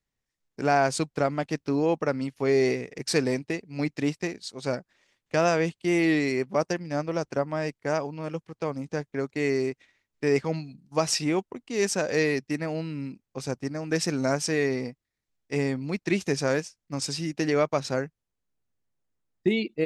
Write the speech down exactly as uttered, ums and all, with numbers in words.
La subtrama que tuvo para mí fue excelente, muy triste. O sea, cada vez que va terminando la trama de cada uno de los protagonistas, creo que te deja un vacío porque esa, eh, tiene un, o sea, tiene un desenlace eh, muy triste, ¿sabes? No sé si te llegó a pasar. Sí,